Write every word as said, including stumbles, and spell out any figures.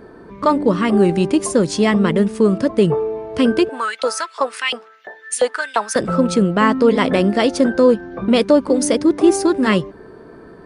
Con của hai người vì thích Sở Chi An mà đơn phương thất tình. Thành tích mới tụt dốc không phanh. Dưới cơn nóng giận không chừng ba tôi lại đánh gãy chân tôi, mẹ tôi cũng sẽ thút thít suốt ngày.